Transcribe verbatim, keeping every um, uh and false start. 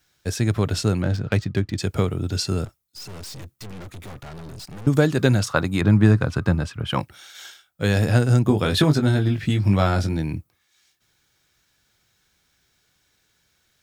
Jeg er sikker på, at der sidder en masse rigtig dygtige terapeuter ude, der sidder, sidder og siger, at de vil nok have gjort det anderledes. Nu valgte jeg den her strategi, og den virker altså i den her situation. Og jeg havde, havde en god relation til den her lille pige. Hun var sådan en